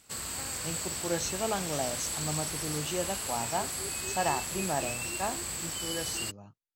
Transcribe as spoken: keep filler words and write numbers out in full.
La incorporació de l'anglès amb la metodologia adequada serà primerenca i progressiva.